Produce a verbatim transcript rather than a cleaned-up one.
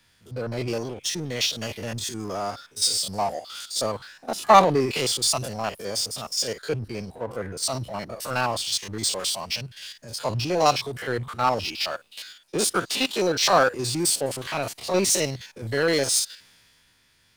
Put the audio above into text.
they're maybe a little too niche to make it into uh, the system level. So that's probably the case with something like this. It's not to say it couldn't be incorporated at some point, but for now it's just a resource function. And it's called geological period chronology chart. This particular chart is useful for kind of placing various